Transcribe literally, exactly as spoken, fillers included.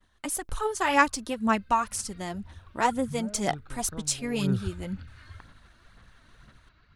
I suppose I ought to give my box to them, rather than to Presbyterian heathen.